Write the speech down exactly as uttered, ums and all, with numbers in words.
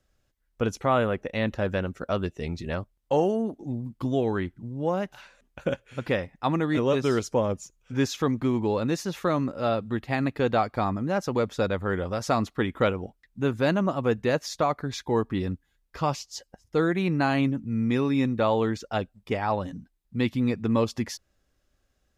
But it's probably like the anti-venom for other things, you know? Oh, glory. What? Okay, I'm going to read I love this, the response. This from Google, and this is from uh, Britannica dot com. I mean, that's a website I've heard of. That sounds pretty credible. The venom of a Deathstalker scorpion costs thirty-nine million dollars a gallon, making it the most expensive